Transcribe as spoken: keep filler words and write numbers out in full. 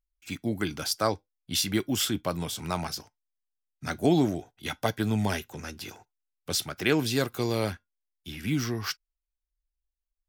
и уголь достал и себе усы под носом намазал. На голову я папину майку надел. Посмотрел в зеркало и вижу, что